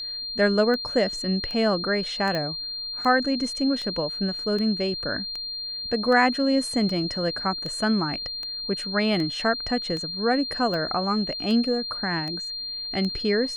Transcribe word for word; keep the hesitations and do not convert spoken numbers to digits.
their lower cliffs in pale gray shadow, hardly distinguishable from the floating vapor, but gradually ascending till they caught the sunlight, which ran in sharp touches of ruddy color along the angular crags, and pierced